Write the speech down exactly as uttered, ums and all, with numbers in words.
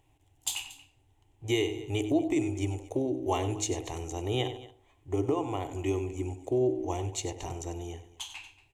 Je, ni upi mji mkuu wa nchi ya Tanzania? Dodoma ndio mji mkuu wa nchi ya Tanzania.